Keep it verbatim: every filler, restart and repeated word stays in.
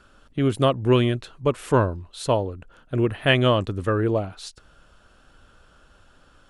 He was not brilliant, but firm, solid, and would hang on to the very last.